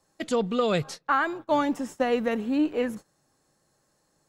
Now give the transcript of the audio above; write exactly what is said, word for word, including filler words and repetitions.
it or blow it. I'm going to say that he is